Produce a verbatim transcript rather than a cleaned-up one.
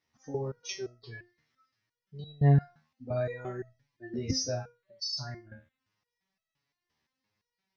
Four children: Nina, Bayard, Melissa, and Simon.